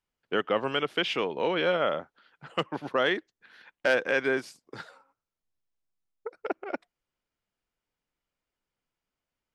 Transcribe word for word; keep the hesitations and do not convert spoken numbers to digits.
They're a government official. Oh yeah, right. And, and it's